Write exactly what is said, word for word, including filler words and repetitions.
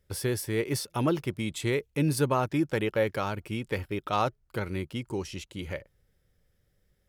سے سے اس عمل کے پیچھے انضباطی طریقہ کار کی تحقیقات کرنے کی کوشش کی ہے۔